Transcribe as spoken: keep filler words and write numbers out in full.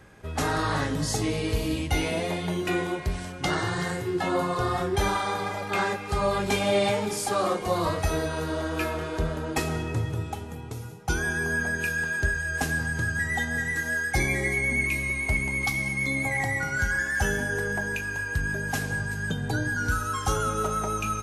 安息天主만돌라 아토예 소보드